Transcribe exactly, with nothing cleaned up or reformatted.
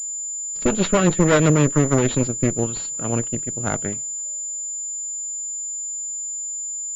Still just wanting to randomly improve relations with people, just I want to keep people happy.